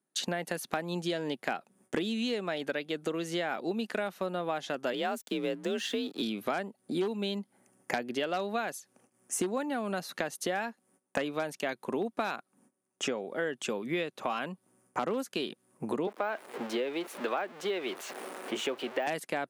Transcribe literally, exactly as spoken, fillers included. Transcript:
Начинается с понедельника. Привет, мои дорогие друзья! У микрофона ваш даялский ведущий Иван Юмин. Как дела у вас? Сегодня у нас в гостях тайванская группа девять二九乐团, по-русски группа девять два девять. Еще китайская